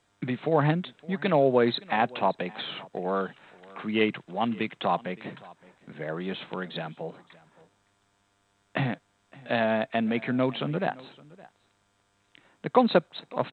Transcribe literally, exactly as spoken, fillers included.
Beforehand, you can always add topics or create one big topic, various for example, uh, and make your notes under that. The concept of